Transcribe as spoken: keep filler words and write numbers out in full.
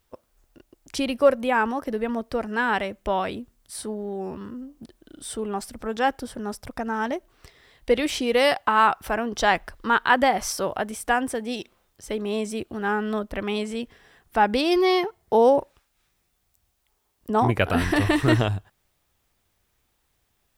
ci ricordiamo che dobbiamo tornare poi su, sul nostro progetto, sul nostro canale, per riuscire a fare un check. Ma adesso, a distanza di sei mesi, un anno, tre mesi, va bene o no? Mica tanto.